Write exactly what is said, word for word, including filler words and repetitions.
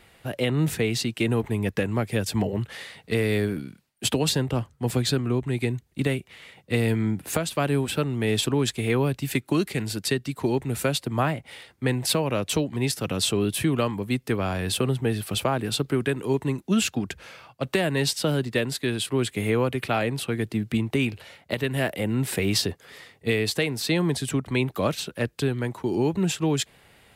Der er anden fase i genåbningen af Danmark her til morgen. Øh, Storcentre må for eksempel åbne igen i dag. Øhm, først var det jo sådan med zoologiske haver, at de fik godkendelse til, at de kunne åbne første maj, men så var der to ministre, der såede tvivl om, hvorvidt det var sundhedsmæssigt forsvarligt, og så blev den åbning udskudt. Og dernæst så havde de danske zoologiske haver det klare indtryk, at de ville blive en del af den her anden fase. Øh, Statens Serum Institut mente godt, at øh, man kunne åbne zoologiske